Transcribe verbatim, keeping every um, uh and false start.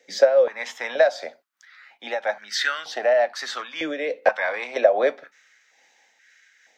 en este enlace y la transmisión será de acceso libre a través de la web